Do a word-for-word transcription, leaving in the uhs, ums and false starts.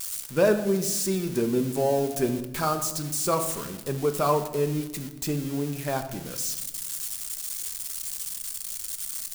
then we see them involved in constant suffering and without any continuing happiness.